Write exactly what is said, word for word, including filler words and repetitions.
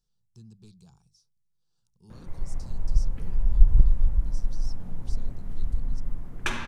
than the big guys. Locals tend to support local and local businesses more so than big guys.